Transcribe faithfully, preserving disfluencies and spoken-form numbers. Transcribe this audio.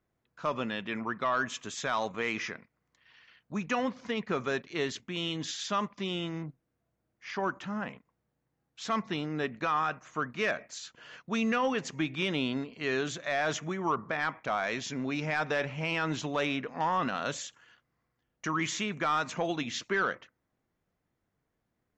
covenant in regards to salvation. We don't think of it as being something short time, something that God forgets. We know its beginning is as we were baptized and we had that hands laid on us to receive God's Holy Spirit.